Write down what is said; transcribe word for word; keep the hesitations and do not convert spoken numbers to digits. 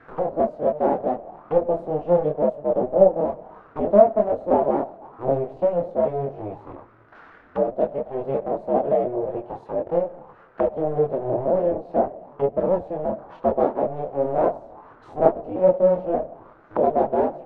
Это служение Господу Богу не только на словах, но и всей своей жизни. Вот таких людей прославляем в лике святых, таким людям мы молимся и просим, чтобы они у нас снабдили тоже благодать